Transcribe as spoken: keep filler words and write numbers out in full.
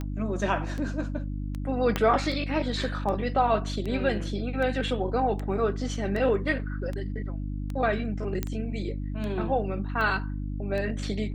路这样的。不不，主要是一开始是考虑到体力问题、嗯、因为就是我跟我朋友之前没有任何的这种户外运动的经历、嗯、然后我们怕我们体力